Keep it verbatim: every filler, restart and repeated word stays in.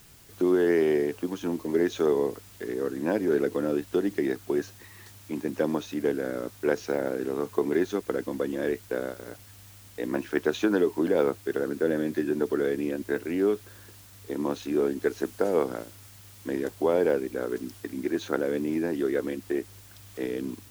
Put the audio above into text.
Estuve, estuvimos en un congreso eh, ordinario de la CONADO Histórica y después intentamos ir a la plaza de los dos congresos para acompañar esta eh, manifestación de los jubilados, pero lamentablemente yendo por la avenida Entre Ríos hemos sido interceptados a media cuadra de la, del ingreso a la avenida y obviamente eh,